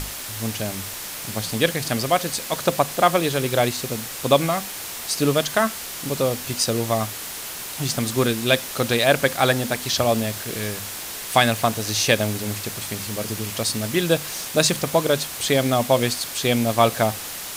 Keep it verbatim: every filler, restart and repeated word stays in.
włączyłem właśnie gierkę, chciałem zobaczyć. Octopath Travel, jeżeli graliście, to podobna stylóweczka, bo to pikselowa, gdzieś tam z góry lekko J R P G, ale nie taki szalony jak Final Fantasy siedem, gdzie musicie poświęcić bardzo dużo czasu na buildy. Da się w to pograć, przyjemna opowieść, przyjemna walka